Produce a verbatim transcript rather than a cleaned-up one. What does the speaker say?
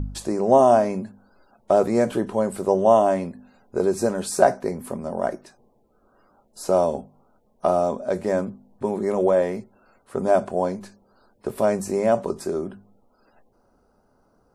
the line, uh, the entry point for the line that is intersecting from the right. So, uh, again, moving away from that point defines the amplitude.